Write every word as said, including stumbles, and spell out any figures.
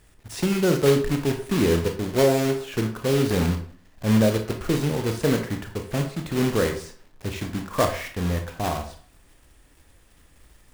It seemed as though people feared that the walls should close in, and that if the prison or the cemetery took a fancy to embrace, they should be crushed in their clasp.